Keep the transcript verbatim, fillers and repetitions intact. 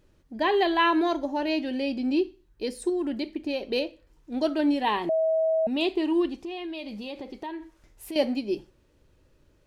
galle laamorgo horejo leydi ndi e suudu député ɓe goddonirani meteruji temere jeetati tan serdiɗi.